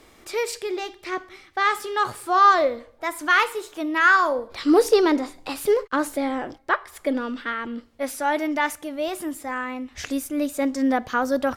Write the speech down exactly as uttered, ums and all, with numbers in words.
Tisch gelegt habe, war sie noch voll. Das weiß ich genau. Da muss jemand das Essen aus der Box genommen haben. Wer soll denn das gewesen sein? Schließlich sind in der Pause doch